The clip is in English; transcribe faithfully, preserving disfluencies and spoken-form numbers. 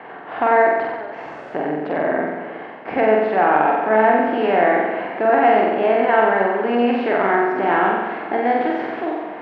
heart center. Good job. From here, go ahead and inhale, release your arms down, and then just